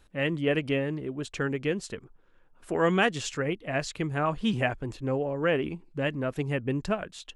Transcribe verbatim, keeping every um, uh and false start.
and yet again it was turned against him. For a magistrate asked him how he happened to know already that nothing had been touched.